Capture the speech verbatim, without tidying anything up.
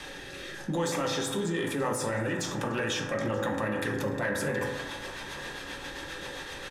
Гость нашей студии – финансовый аналитик, управляющий партнер компании Capital Times Эрик.